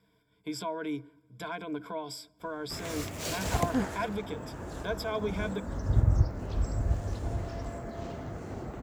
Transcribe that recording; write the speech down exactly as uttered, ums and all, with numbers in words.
He's already died on the cross for our sins. That's our advocate. That's how we have the